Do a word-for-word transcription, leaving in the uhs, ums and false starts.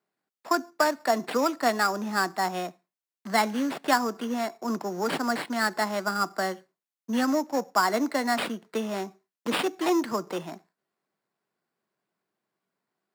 खुद पर कंट्रोल करना उन्हें आता है, वैल्यूज क्या होती हैं उनको वो समझ में आता है, वहाँ पर नियमों को पालन करना सीखते हैं, डिसिप्लिन्ड होते हैं।